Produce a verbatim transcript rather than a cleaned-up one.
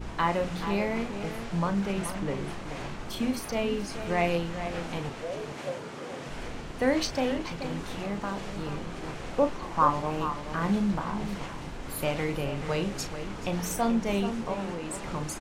I don't care if Monday's blue, Tuesday's grey, and Thursday I don't care about you, but Friday I'm in love, Saturday wait, and Sunday always comes.